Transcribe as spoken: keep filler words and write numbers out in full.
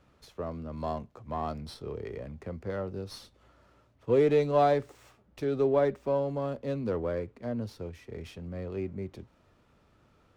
from the monk Mansui, and compare this fleeting life to the white foam in their wake, and association may lead me to